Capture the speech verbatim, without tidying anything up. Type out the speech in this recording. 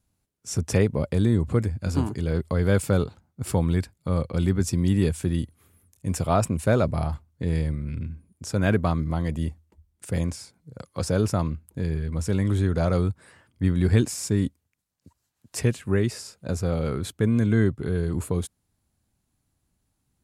så taber alle jo på det. Altså, mm. eller, og i hvert fald Formel et og, og Liberty Media, fordi interessen falder bare. Øhm, sådan er det bare med mange af de fans, os alle sammen, øh, mig selv inklusive, der er derude. Vi vil jo helst se tæt race, altså spændende løb, øh, uforudsigeligt.